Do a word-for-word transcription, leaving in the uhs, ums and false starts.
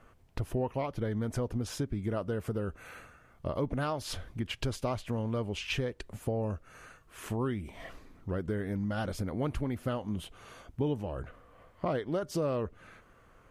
to four o'clock today, Men's Health of Mississippi. Get out there for their uh, open house. Get your testosterone levels checked for free right there in Madison at one twenty Fountains Boulevard. All right, let's uh,